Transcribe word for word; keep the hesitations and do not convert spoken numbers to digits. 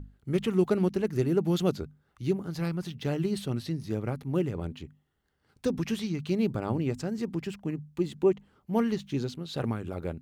مےٚ چھ لوٗکن متعلق دٔلیٖلہٕ بوزمژٕ یم أنزرامژٕ جعلی سۄنہٕ سٕندۍ زیورات مٔلۍ ہیوان چھِ، تہٕ بہٕ چھس یہ یقینی بناوُن یژھان ز بہٕ چھس کُنہِ پٔزۍ پٲٹھۍ مۄلٕلِس چیزس منٛز سرمایہ لاگان۔